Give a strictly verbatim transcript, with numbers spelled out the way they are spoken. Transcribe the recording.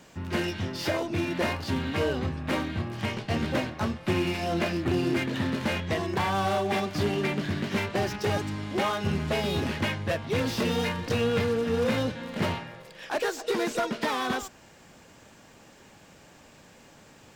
Show me that you love me. And when I'm feeling blue and I want to, there's just one thing that you should do. Just give me some kind of